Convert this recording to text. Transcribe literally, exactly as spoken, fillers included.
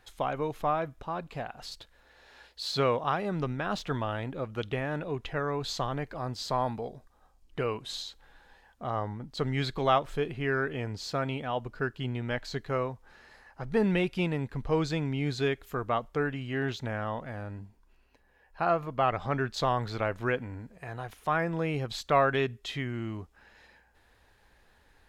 five oh five podcast. So I am the mastermind of the Dan Otero Sonic Ensemble, DOS. Um, it's a musical outfit here in sunny Albuquerque, New Mexico. I've been making and composing music for about thirty years now and have about one hundred songs that I've written. And I finally have started to